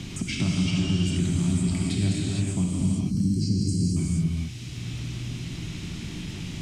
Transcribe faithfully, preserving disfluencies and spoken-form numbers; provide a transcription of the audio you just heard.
Stabsanstelle des Generalsekretärs von